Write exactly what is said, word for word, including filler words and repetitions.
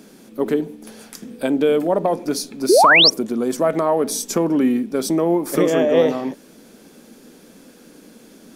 Okay. And uh, what about this, the sound of the delays? Right now it's totally, there's no filtering yeah, going yeah. on.